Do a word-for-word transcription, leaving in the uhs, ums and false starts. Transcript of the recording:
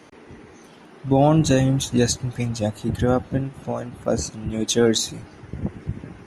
Born James Justin Pinchak, he grew up in Point Pleasant, New Jersey.